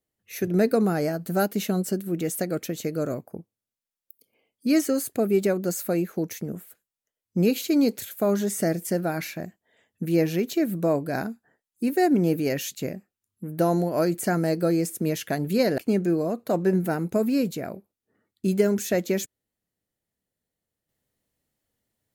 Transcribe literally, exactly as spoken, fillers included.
siódmego maja dwa tysiące dwudziestego trzeciego roku. Jezus powiedział do swoich uczniów: niech się nie trwoży serce wasze. Wierzycie w Boga i we mnie wierzcie. W domu Ojca mego jest mieszkań wiele. Jak nie było, to bym wam powiedział. Idę przecież